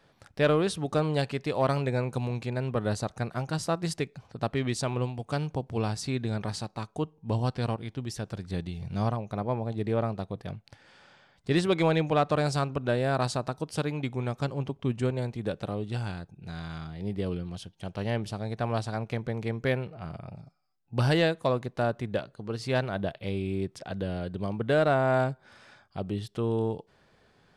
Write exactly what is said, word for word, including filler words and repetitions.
Teroris bukan menyakiti orang dengan kemungkinan berdasarkan angka statistik, tetapi bisa melumpuhkan populasi dengan rasa takut bahwa teror itu bisa terjadi. Nah, orang kenapa makanya jadi orang takut ya? Jadi sebagai manipulator yang sangat berdaya, rasa takut sering digunakan untuk tujuan yang tidak terlalu jahat. Nah, ini dia boleh masuk. Contohnya misalkan kita merasakan campaign-campaign uh, bahaya kalau kita tidak kebersihan, ada AIDS, ada demam berdarah, habis itu